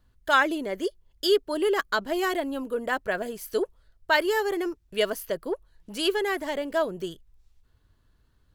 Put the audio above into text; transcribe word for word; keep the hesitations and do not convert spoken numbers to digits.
కాళి నది ఈ పులుల అభయారణ్యం గుండా ప్రవహిస్తూ పర్యావరణం వ్యవస్థకు జీవనాధారంగా ఉంది.